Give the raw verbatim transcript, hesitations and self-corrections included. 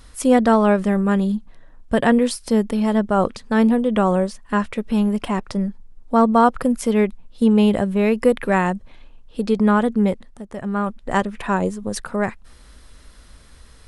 see a dollar of their money, but understood they had about nine hundred dollars after paying the captain. While Bob considered he made a very good grab, he did not admit that the amount advertised was correct.